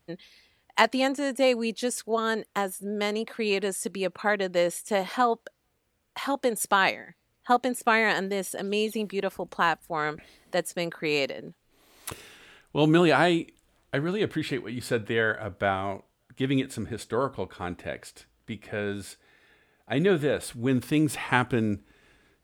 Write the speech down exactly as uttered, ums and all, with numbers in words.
at the end of the day, we just want as many creatives to be a part of this to help help inspire, help inspire on this amazing, beautiful platform that's been created. Well, Amelia, I, I really appreciate what you said there about giving it some historical context, because I know this, when things happen